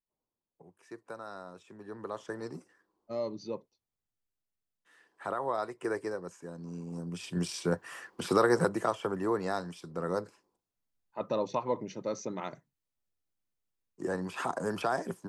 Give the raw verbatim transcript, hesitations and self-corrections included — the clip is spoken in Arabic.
وكسبت انا عشرين مليون بال عشرة جنيه دي. اه بالظبط. هروق عليك كده كده، بس يعني مش مش مش لدرجة هديك عشرة مليون، يعني مش الدرجات دي. حتى لو صاحبك مش هتقسم معاه؟ يعني مش حق، مش عارف،